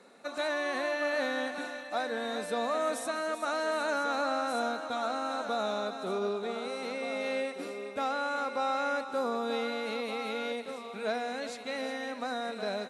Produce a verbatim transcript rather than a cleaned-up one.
अर्ज़ो समा ताबा तुए ताबा तुए रश्क मलक